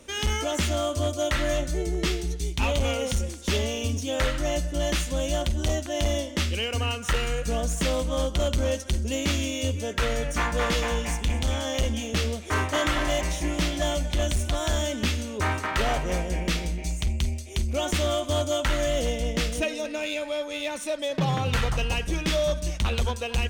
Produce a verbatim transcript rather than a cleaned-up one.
Cross over the bridge. Yes. Change your reckless way of living. You hear the man say? Cross over the bridge. Leave the dirty ways behind you. And let true love just find you, brothers. Cross over the bridge. Say you know here where we are, say me ball. Live up the life you love. I love up the life